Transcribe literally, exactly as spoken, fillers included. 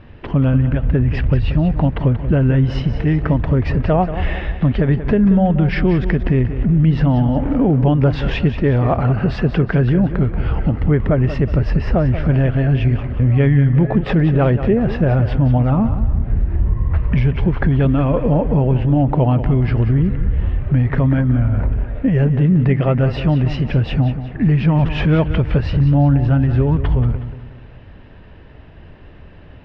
contre la liberté d'expression, contre la laïcité, contre et cetera. Donc il y avait tellement de choses qui étaient mises en, au banc de la société à, à cette occasion qu'on ne pouvait pas laisser passer ça, il fallait réagir. Il y a eu beaucoup de solidarité à ce, à ce moment-là. Je trouve qu'il y en a heureusement encore un peu aujourd'hui, mais quand même euh, il y a une dégradation des situations. Les gens se heurtent facilement les uns les autres.